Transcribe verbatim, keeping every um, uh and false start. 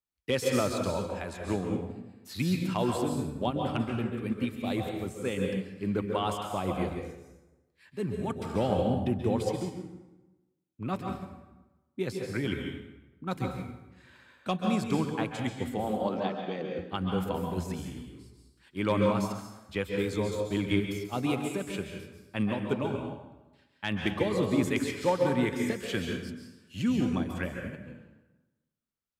Tesla stock has grown three thousand one hundred twenty-five percent in the past five years. Then what wrong did Dorsey do? Nothing. Yes, really, nothing. Companies don't actually perform all that well under founder C E Os. Elon Musk, Jeff Bezos, Bill Gates are the exceptions and not the norm. And because of these extraordinary exceptions, you, my friend,